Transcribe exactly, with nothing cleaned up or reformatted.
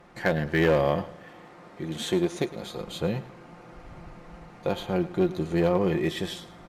Canon V R, you can see the thickness of that, see? That's how good the V R is. It's just